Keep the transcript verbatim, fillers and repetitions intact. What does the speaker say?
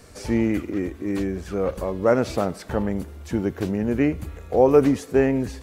See, is a renaissance coming to the community. All of these things